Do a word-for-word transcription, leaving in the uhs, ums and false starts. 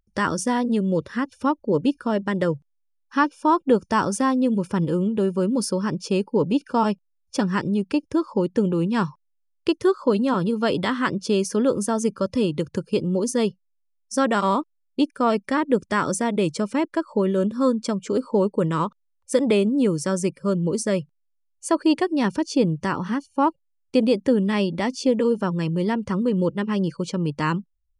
tạo ra như một hard fork của Bitcoin ban đầu. Hard fork được tạo ra như một phản ứng đối với một số hạn chế của Bitcoin, chẳng hạn như kích thước khối tương đối nhỏ. Kích thước khối nhỏ như vậy đã hạn chế số lượng giao dịch có thể được thực hiện mỗi giây. Do đó, Bitcoin Cash được tạo ra để cho phép các khối lớn hơn trong chuỗi khối của nó, dẫn đến nhiều giao dịch hơn mỗi giây. Sau khi các nhà phát triển tạo hard fork, tiền điện tử này đã chia đôi vào ngày mười lăm tháng mười một năm hai nghìn không trăm mười tám.